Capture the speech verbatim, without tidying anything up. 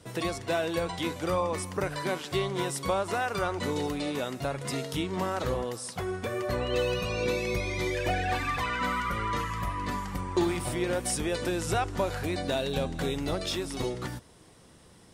Треск далеких гроз, прохождение с позаранку и Антарктики мороз. У эфира цвет и запах, и далекой ночи звук.